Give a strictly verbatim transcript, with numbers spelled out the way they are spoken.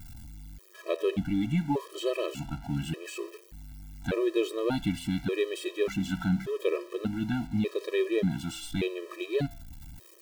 А то не приведи бог заразу какую занесут. Второй дознаватель все это время сидевший за компьютером, понаблюдав некоторое время за состоянием клиента,